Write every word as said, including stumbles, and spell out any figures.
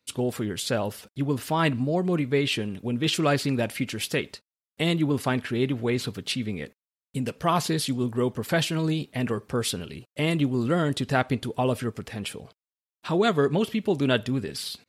goal for yourself, you will find more motivation when visualizing that future state, and you will find creative ways of achieving it. In the process, you will grow professionally and or personally, and you will learn to tap into all of your potential. However, most people do not do this.